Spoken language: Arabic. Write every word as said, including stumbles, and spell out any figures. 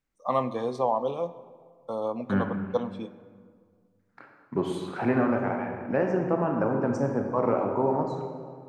انا مجهزها وعاملها. آه، ممكن نبقى نتكلم مم. فيها. بص، خليني اقول لك على حاجه. لازم طبعا لو انت مسافر بره او جوه مصر